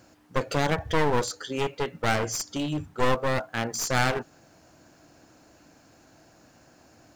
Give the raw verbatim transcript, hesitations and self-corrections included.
The character was created by Steve Gerber and Sal